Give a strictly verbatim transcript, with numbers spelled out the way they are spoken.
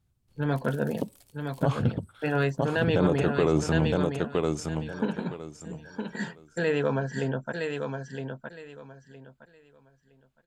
No me acuerdo bien, no me acuerdo bien. Pero es que un Ya amigo no te mío, acuerdas de ese un nombre. Ya amigo no te mío, acuerdas de ese nombre. le digo Marcelino, le digo Marcelino, le digo Marcelino, le digo Marcelino.